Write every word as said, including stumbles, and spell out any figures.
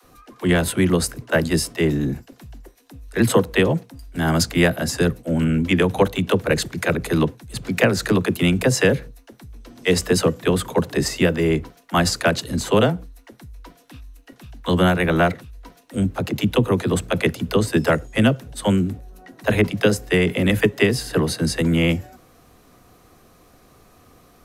voy a subir los detalles del, del sorteo. Nada más quería hacer un video cortito para explicar qué es lo, explicarles qué es lo que tienen que hacer. Este sorteo es cortesía de My Scotch and Soda. Nos van a regalar un paquetito, creo que dos paquetitos de Dark Pinup. Son tarjetitas de N F Ts, se los enseñé